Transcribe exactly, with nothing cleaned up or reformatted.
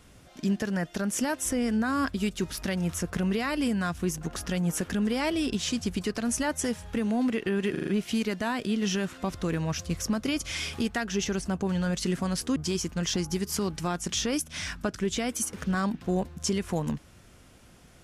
интернет-трансляции на YouTube-странице Крым Реалии, на Facebook-странице Крым Реалии. Ищите видеотрансляции в прямом эфире, да, или же в повторе можете их смотреть. И также еще раз напомню, номер телефона студии десять ноль шесть девятьсот двадцать шесть. Подключайтесь к нам по телефону.